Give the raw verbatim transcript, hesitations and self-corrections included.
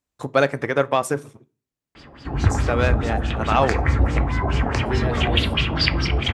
خد بالك انت كده أربعة صفر. بس تمام يعني هنعوض. ماشي ماشي.